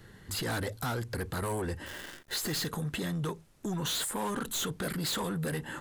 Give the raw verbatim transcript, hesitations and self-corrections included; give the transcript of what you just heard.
pronunciare altre parole, stesse compiendo uno sforzo per risolvere